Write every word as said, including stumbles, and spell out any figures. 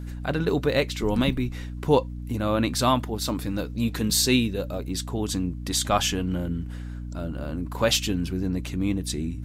add a little bit extra, or maybe put, you know, an example of something that you can see that is causing discussion and and, and questions within the community.